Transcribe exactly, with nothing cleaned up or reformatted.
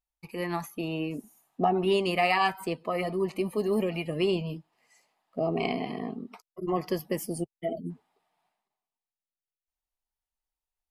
che dei nostri bambini, ragazzi e poi adulti in futuro li rovini, come molto spesso succede.